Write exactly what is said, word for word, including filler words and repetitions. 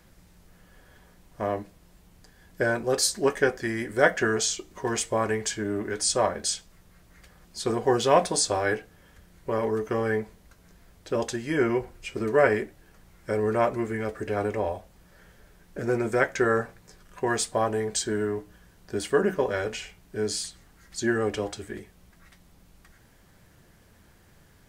Um, and let's look at the vectors corresponding to its sides. So the horizontal side, well, we're going delta u to the right, and we're not moving up or down at all. And then the vector corresponding to this vertical edge is zero delta v.